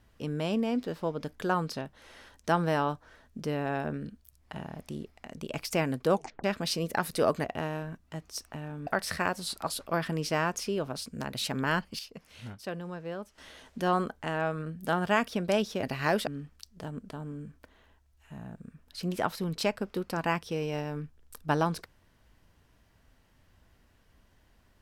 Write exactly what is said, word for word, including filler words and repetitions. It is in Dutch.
in meeneemt, bijvoorbeeld de klanten, dan wel de, uh, die, die externe dokter, zeg maar. Als je niet af en toe ook naar uh, het um, arts gaat als, als organisatie of als naar de shamaan, als je ja. zo noemen wilt, dan, um, dan raak je een beetje de huis aan. Dan, dan, um, als je niet af en toe een check-up doet, dan raak je je balans.